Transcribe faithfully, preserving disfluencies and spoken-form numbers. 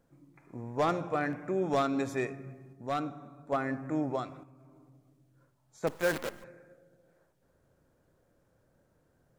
one point two one में से one point two one subtract कर